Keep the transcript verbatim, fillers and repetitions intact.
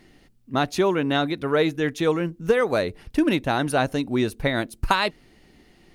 My children now get to raise their children their way. Too many times I think we as parents pipe